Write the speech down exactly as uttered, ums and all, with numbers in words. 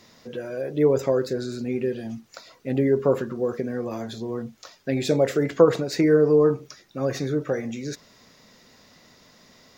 Uh, deal with hearts as is needed and, and do your perfect work in their lives, Lord. Thank you so much for each person that's here, Lord. And all these things we pray in Jesus' name.